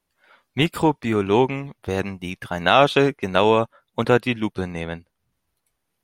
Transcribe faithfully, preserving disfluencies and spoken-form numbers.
Mikrobiologen werden die Drainage genauer unter die Lupe nehmen.